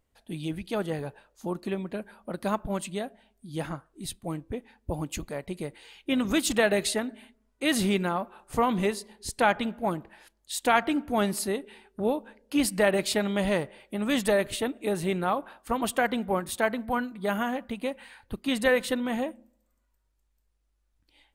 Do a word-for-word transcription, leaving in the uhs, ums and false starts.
तो ये भी क्या हो जाएगा फोर किलोमीटर, और कहाँ पहुंच गया, यहाँ इस पॉइंट पे पहुंच चुका है, ठीक है। इन which direction is he now from his starting point, starting point से वो किस डायरेक्शन में है, इन which direction is he now from starting point, starting point यहाँ है, ठीक है, तो किस डायरेक्शन में है,